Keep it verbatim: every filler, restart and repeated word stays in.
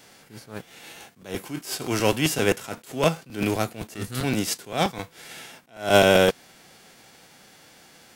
Ouais. Bah écoute, aujourd'hui ça va être à toi de nous raconter mm-hmm. ton histoire. Euh...